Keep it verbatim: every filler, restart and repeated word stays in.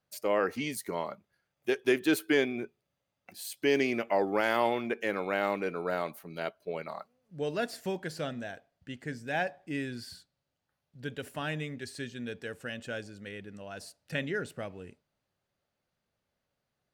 star, he's gone. They've just been spinning around and around and around from that point on. Well, let's focus on that, because that is the defining decision that their franchise has made in the last ten years, probably.